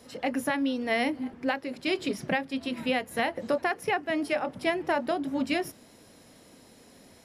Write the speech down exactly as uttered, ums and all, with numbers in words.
egzaminy dla tych dzieci, sprawdzić ich wiedzę. Dotacja będzie obcięta do dwudziestu